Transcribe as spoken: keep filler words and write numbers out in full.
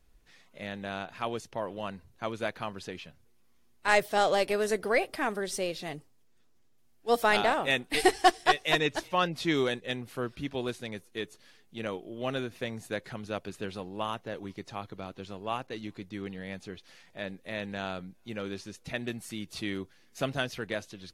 And uh, how was part one? How was that conversation? I felt like it was a great conversation. We'll find uh, out. And it, and it's fun too. And, and for people listening, it's it's you know one of the things that comes up is there's a lot that we could talk about. There's a lot that you could do in your answers. And and um, you know there's this tendency to sometimes for guests to just